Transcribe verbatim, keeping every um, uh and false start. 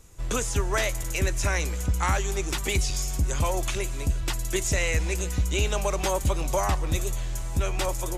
Pussy Rat Entertainment. All you niggas bitches. Your whole clique, nigga. Bitch ass nigga. You ain't no more the motherfucking barber, nigga. You know motherfucking